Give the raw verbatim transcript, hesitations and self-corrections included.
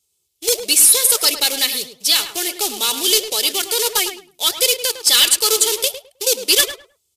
ମୁଁ ବିଶ୍ୱାସ କରିପାରୁ ନାହିଁ ଯେ ଆପଣ ଏକ ମାମୁଲି ପରିବର୍ତ୍ତନ ପାଇଁ ଅତିରିକ୍ତ ଚାର୍ଜ କରୁଛନ୍ତି। ମୁଁ ବିରକ୍ତ